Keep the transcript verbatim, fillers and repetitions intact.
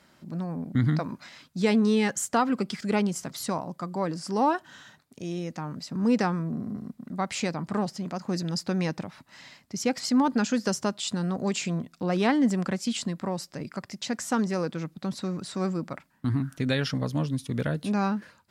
Ну, угу. там, я не ставлю каких-то границ, там, все, алкоголь зло, и там все, мы там вообще там просто не подходим на сто метров. То есть я к всему отношусь достаточно, ну, очень лояльно, демократично и просто. И как-то человек сам делает уже потом свой, свой выбор. Угу. Ты даешь им возможность убирать? Да.